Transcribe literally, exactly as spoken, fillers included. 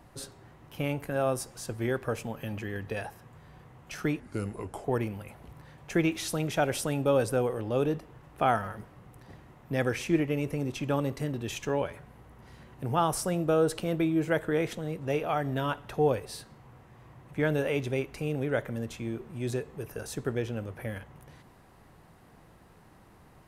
can cause severe personal injury or death. Treat them accordingly. Treat each slingshot or sling bow as though it were loaded firearm. Never shoot at anything that you don't intend to destroy. And while sling bows can be used recreationally, they are not toys. If you're under the age of eighteen, we recommend that you use it with the supervision of a parent.